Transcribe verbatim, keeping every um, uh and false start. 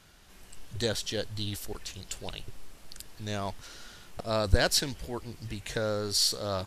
DeskJet D fourteen twenty. Now, uh, that's important because uh,